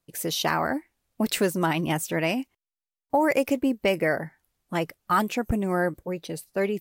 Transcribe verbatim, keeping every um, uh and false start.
X's shower, which was mine yesterday. Or it could be bigger, like entrepreneur reaches thirty